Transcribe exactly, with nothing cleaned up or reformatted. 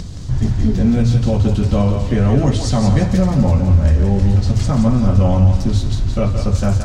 Den resultatet av flera års samarbete mellan barnen och mig, och vi har satt samman den här dagen just för att, så att säga,